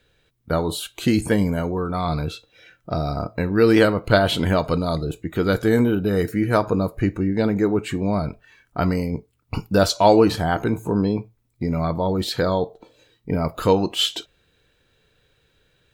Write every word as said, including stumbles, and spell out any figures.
That was key thing, that word honest. Uh, and really have a passion to helping others, because at the end of the day, if you help enough people, you're going to get what you want. I mean, that's always happened for me. You know, I've always helped, you know, I've coached,